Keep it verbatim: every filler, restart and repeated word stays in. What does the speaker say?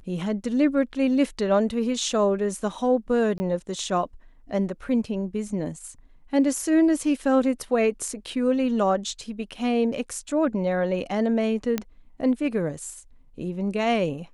He had deliberately lifted onto his shoulders the whole burden of the shop and the printing business, and as soon as he felt its weight securely lodged, he became extraordinarily animated and vigorous, even gay.